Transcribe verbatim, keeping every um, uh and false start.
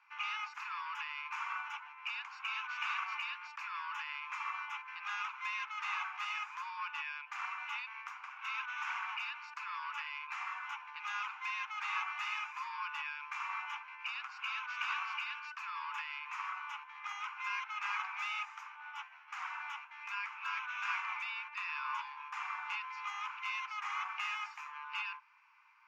It's Tony. It's, it's, it's, it's Tony. Another mid, mid, mid morning. It, it, it's Tony. Another mid, mid, mid morning. It's, it's, it's, it's Tony. Knock, knock me. Knock, knock, knock me down. It's, it's, it's, it's.